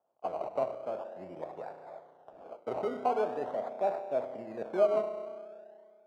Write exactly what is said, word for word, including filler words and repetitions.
a las castas privilegiadas. El culpable de esas castas privilegiadas